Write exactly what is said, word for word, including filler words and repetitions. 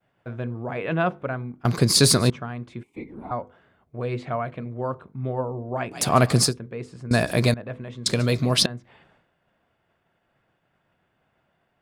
than right enough, but I'm I'm consistently trying to figure out ways how I can work more right on a consistent basis. And that, again, that definition is going to make more sense